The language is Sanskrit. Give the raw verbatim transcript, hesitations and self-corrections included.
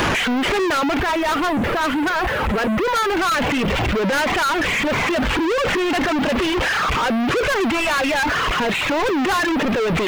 शूषन् नामकायाः उत्साहः वर्धमानः आसीत् यदा सा स्वस्य प्रियं क्रीडकं प्रति अद्भुतविजयाय हर्षोद्गारं कृतवती।